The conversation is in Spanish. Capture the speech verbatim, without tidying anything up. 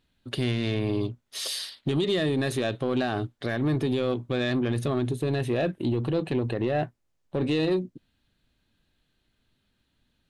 Que yo me iría de una ciudad poblada. Realmente yo, por ejemplo, en este momento estoy en una ciudad y yo creo que lo que haría, porque